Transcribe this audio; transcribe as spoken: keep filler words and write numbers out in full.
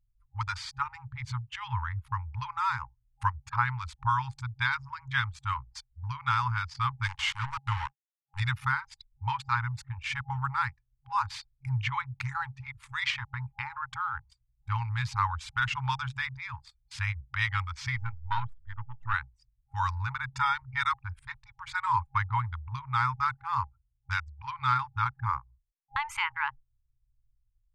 with a stunning piece of jewelry from Blue Nile. From timeless pearls to dazzling gemstones, Blue Nile has something you'll adore. Need it fast? Most items can ship overnight. Plus, enjoy guaranteed free shipping and returns. Don't miss our special Mother's Day deals. Save big on the season's most beautiful trends. For a limited time, get up to fifty percent off by going to Blue Nile dot com. That's Blue Nile dot com. I'm Sandra.